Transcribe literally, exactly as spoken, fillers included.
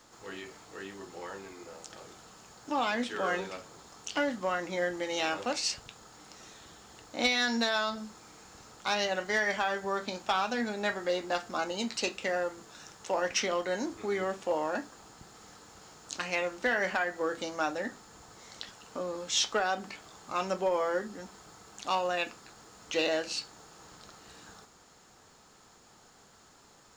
Where you where you were born in? Uh, well, I was born. I was born here in Minneapolis, and um, I had a very hard-working father who never made enough money to take care of four children. We were four. I had a very hard-working mother who scrubbed on the board and all that jazz.